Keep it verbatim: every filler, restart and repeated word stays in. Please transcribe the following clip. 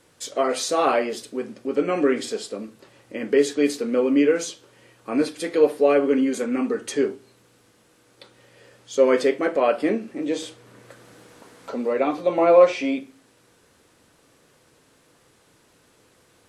are sized with, with a numbering system, and basically it's the millimeters. On this particular fly we're going to use a number two. So I take my bodkin and just come right onto the Mylar sheet,